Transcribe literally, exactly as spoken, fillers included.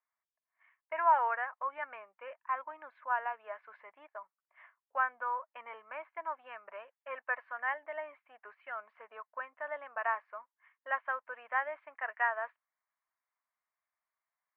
Pero ahora, obviamente, algo inusual había sucedido, cuando, en el mes de noviembre, el personal de la institución se dio cuenta del embarazo. Las autoridades encargadas